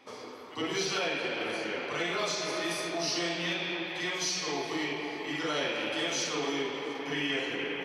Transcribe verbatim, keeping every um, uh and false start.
Побеждайте, друзья. Проигравших здесь уже нет тем, что вы играете, тем, что вы приехали.